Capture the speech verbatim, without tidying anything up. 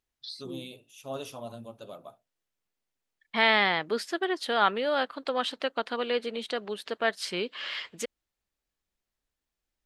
তুমি সহজে সমাধান করতে পারবা। হ্যাঁ, বুঝতে পেরেছো? আমিও এখন তোমার সাথে কথা বলে এই জিনিসটা বুঝতে পারছি